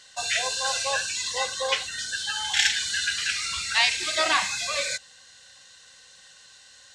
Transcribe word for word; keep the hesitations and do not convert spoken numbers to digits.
Naik motor lah.